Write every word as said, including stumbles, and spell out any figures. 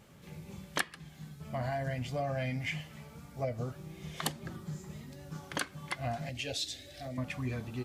my high range, low range lever, uh, adjust how much we had to get